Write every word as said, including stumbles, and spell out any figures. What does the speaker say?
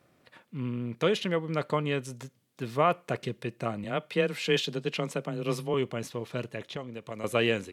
To jeszcze miałbym na koniec dwa takie pytania. Pierwsze jeszcze dotyczące rozwoju państwa oferty, jak ciągnę pana za język.